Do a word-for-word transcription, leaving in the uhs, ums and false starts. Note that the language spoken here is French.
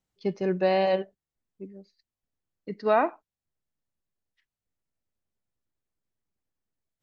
kettlebell. Et toi?